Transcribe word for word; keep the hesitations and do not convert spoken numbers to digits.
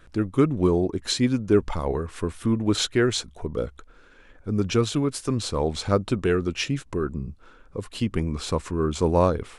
Their goodwill exceeded their power, for food was scarce at Quebec, and the Jesuits themselves had to bear the chief burden of keeping the sufferers alive.